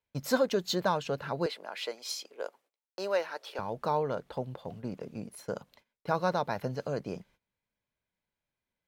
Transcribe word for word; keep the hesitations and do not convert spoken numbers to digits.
你之后就知道说他为什么要升息了，因为他调高了通膨率的预测，调高到 百分之二点一。